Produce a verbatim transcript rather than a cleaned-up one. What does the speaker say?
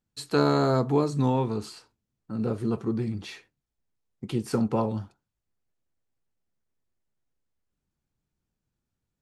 Está Boas Novas, da Vila Prudente, aqui de São Paulo.